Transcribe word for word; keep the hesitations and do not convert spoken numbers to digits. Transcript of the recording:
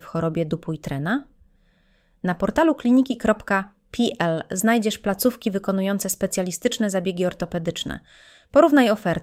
w chorobie Dupuytrena. Na portalu kliniki kropka p l znajdziesz placówki wykonujące specjalistyczne zabiegi ortopedyczne. Porównaj oferty.